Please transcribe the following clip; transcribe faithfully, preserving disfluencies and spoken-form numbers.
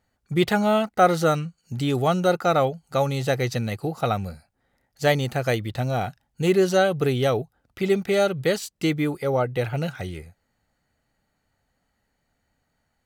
बिथाङा टार्जान: दि वंडर कारआव गावनि जागायजेन्नायखौ खालामो, जायनि थाखाय बिथाङा नै रोजा ब्रै आव फिल्मफेयार बेस्ट डेब्यू एवार्ड देरहानो हायो।